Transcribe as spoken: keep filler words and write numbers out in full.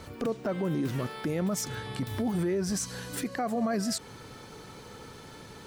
protagonismo a temas que, por vezes, ficavam mais